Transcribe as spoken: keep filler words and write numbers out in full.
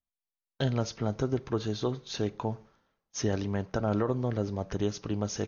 En las plantas del proceso seco se alimentan al horno las materias primas secas.